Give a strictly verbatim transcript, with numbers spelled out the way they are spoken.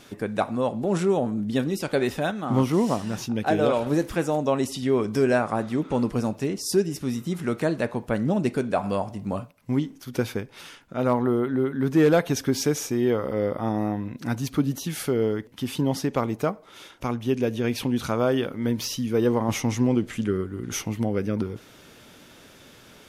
Côte d'Armor, bonjour, bienvenue sur K B F M. Bonjour, merci de m'accueillir. Alors, vous êtes présent dans les studios de la radio pour nous présenter ce dispositif local d'accompagnement des Côtes d'Armor, dites-moi. Oui, tout à fait. Alors, le, le, le D L A, qu'est-ce que c'est ? C'est euh, un, un dispositif euh, qui est financé par l'État, par le biais de la direction du travail, même s'il va y avoir un changement depuis le, le, le changement, on va dire, de...